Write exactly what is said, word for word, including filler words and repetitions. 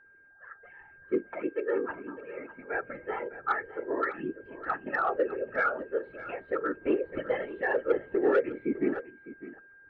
It's basically you represent our sorority. She's talking to all the new girls, so she can't show her face, and then she does with sorority.